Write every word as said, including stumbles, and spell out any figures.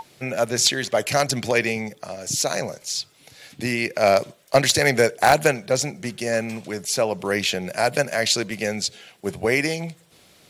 of this series by contemplating uh, silence. The uh, understanding that Advent doesn't begin with celebration. Advent actually begins with waiting